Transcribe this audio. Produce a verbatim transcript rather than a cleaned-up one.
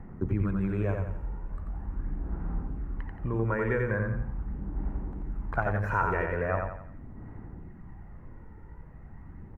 คือพี่วันนี้หรือยังรู้ไหมเรื่องนั้นกลายเป็นข่าวใหญ่ไปแล้ว